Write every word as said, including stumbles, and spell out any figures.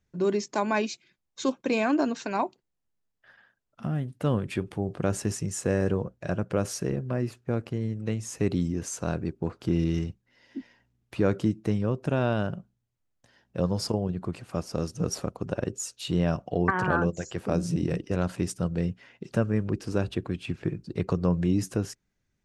e tal, mas surpreenda no final. Ah, então, tipo, pra ser sincero, era pra ser, mas pior que nem seria, sabe? Porque pior que tem outra. Eu não sou o único que faço as duas faculdades. Tinha outra Ah, aluna que fazia sim. e ela fez também. E também muitos artigos de economistas